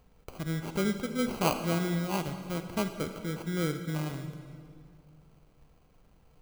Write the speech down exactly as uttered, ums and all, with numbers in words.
had instinctively sought running water for a comfort to his moved mind.